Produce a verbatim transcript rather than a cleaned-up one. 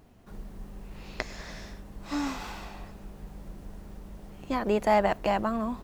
อยากดีใจแบบแกบ้างเนาะ